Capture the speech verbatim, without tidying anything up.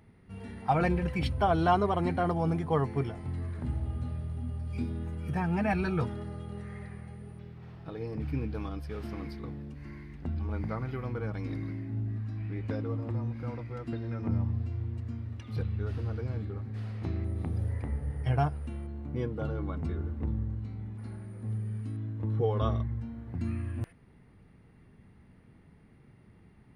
അവൾ എൻ്റെ അടുത്ത് ഇഷ്ടമല്ല എന്ന് പറഞ്ഞിട്ടാണ് പോകുന്നെങ്കിൽ കുഴപ്പമില്ല. ഇതങ്ങനെ അല്ലല്ലോ. അല്ലെങ്കിൽ എനിക്ക് നിന്റെ മാനസികാവസ്ഥ മനസ്സിലാവും. നമ്മൾ എന്താണെങ്കിലും ഇവിടം വരെ ഇറങ്ങിയത്. വീട്ടുകാർ പറഞ്ഞാൽ നമുക്ക് അവിടെ പോയി പെണ്ണിനെ ഉണ്ടാകാം. ചിലപ്പോൾ ഇതൊക്കെ നല്ലതായിരിക്കണം. എടാ നീ എന്താണ് മനസ്സിലായത്? പോടാ.